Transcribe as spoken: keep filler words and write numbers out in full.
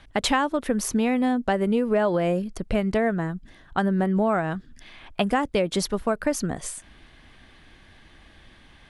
I traveled from Smyrna by the new railway to Panderma on the Marmora and got there just before Christmas.